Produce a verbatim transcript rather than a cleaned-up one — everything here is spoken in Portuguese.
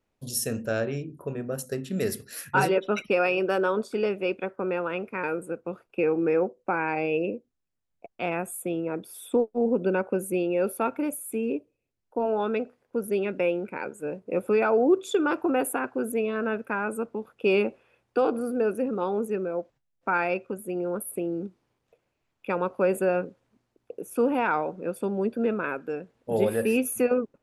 de sentar e comer bastante mesmo. Mas o Olha, que porque eu ainda não te levei pra comer lá em casa, porque o meu pai é, assim, absurdo na cozinha. Eu só cresci com um homem que cozinha bem em casa. Eu fui a última a começar a cozinhar na casa porque todos os meus irmãos e o meu pai cozinham assim, que é uma coisa surreal. Eu sou muito mimada. olha, Difícil.